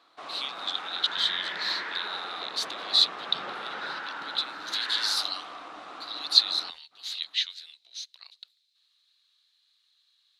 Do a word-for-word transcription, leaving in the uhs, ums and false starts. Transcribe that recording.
Хідність до Радянського Союзу ставалося подобне, а потім був якийсь злам. Коли цей злам був, якщо він був, правда?